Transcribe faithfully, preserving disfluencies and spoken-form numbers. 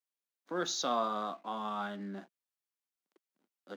first saw on a